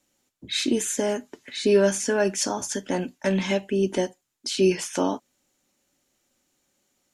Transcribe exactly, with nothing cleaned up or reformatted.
She said she was so exhausted and unhappy that she thought